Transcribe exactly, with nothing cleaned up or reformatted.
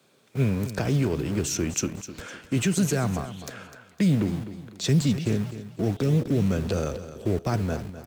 嗯该有的一个水准，也就是这样嘛。例如前几天我跟我们的伙伴们